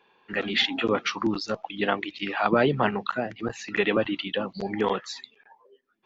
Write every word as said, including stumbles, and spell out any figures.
kumenyekanisha ibyo bacuruza kugira ngo igihe habaye impanuka ntibasigare baririra mu myotsi